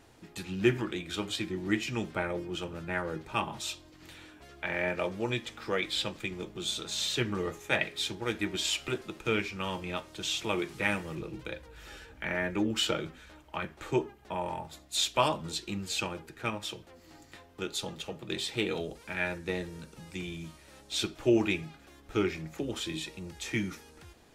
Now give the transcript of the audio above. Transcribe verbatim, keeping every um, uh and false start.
deliberately, because obviously the original barrel was on a narrow pass, and I wanted to create something that was a similar effect. So what I did was split the Persian army up to slow it down a little bit, and also I put our Spartans inside the castle that's on top of this hill, and then the supporting Persian forces in two